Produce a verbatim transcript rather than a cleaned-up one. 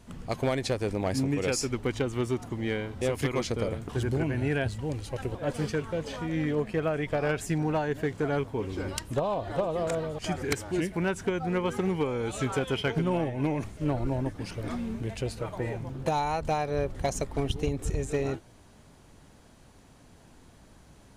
Acum nici atât nu mai sunt nici curios. Nici atât după ce ați văzut cum e. E înfricoșătoare. De prevenire. Sunt bun, foarte bun. Ați încercat și ochelarii care ar simula efectele alcoolului. Da, da, da. da, da. Și sp- spuneați că dumneavoastră nu vă simțeați așa că... Nu, mai... nu, nu, nu, nu pușcă. Deci asta acolo... Da, dar ca să conștiințeze